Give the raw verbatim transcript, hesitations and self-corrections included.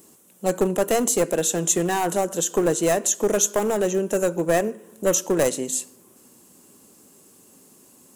La competència per a sancionar els altres col·legiats correspon a la Junta de Govern dels col·legis.